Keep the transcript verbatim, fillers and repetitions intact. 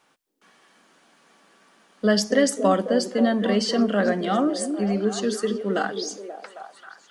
Les tres portes tenen reixa amb reganyols i dibuixos circulars.